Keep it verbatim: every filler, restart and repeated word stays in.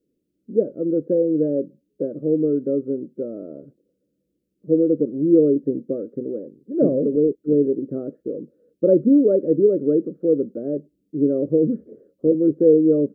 Yeah, I'm just saying that, that Homer doesn't uh, Homer doesn't really think Bart can win. No, the way the way that he talks to him. But I do like I do like right before the bet, you know, Homer Homer saying, you know,